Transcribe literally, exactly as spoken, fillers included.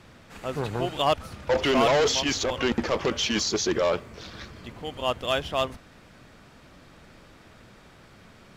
Also die Cobra hat... Ob du ihn rausschießt, ob du ihn kaputt schießt, ist egal. Die Cobra hat drei Schaden